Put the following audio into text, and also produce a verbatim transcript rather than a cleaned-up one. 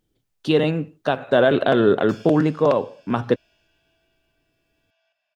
quieren captar al, al- al público más que